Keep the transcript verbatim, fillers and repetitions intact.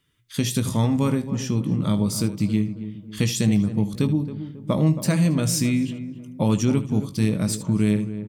خشت خام وارد میشد اون اواسط دیگه خشت نیمه پخته بود و اون ته مسیر آجر پخته از کوره